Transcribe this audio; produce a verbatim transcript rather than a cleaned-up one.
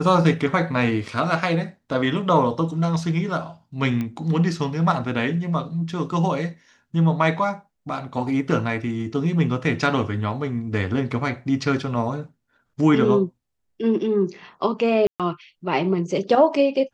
Thật ra thì kế hoạch này khá là hay đấy. Tại vì lúc đầu là tôi cũng đang suy nghĩ là mình cũng muốn đi xuống cái mạn về đấy nhưng mà cũng chưa có cơ hội ấy. Nhưng mà may quá, bạn có cái ý tưởng này thì tôi nghĩ mình có thể trao đổi với nhóm mình để lên kế hoạch đi chơi cho nó vui được Ừ, không? ừ, ừ. Ok rồi, vậy mình sẽ chốt cái cái